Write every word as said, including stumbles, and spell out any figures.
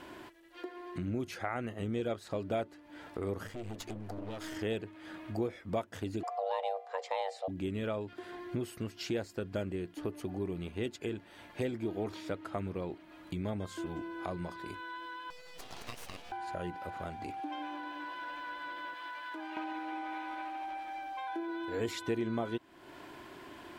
Мучхан эмираб солдат урхи хичибгула хер гух бакхизи генерал нус нус чияста данде цоцу гуруни хечел хелги горла камурал имамасу алмахти Саид Афанди اشتري المغرب